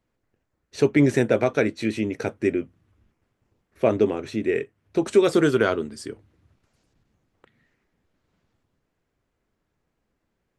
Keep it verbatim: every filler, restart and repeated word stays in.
ショッピングセンターばかり中心に買ってるファンドもあるしで、特徴がそれぞれあるんですよ。